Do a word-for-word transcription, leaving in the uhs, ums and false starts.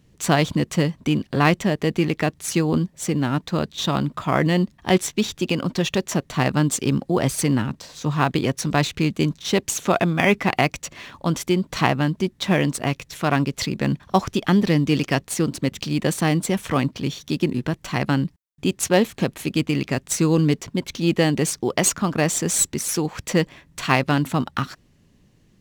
zeichnete den Leiter der Delegation, Senator John Cornyn, als wichtigen Unterstützer Taiwans im U S-Senat. So habe er zum Beispiel den Chips for America Act und den Taiwan Deterrence Act vorangetrieben. Auch die anderen Delegationsmitglieder seien sehr freundlich gegenüber Taiwan. Die zwölfköpfige Delegation mit Mitgliedern des U S-Kongresses besuchte Taiwan vom achten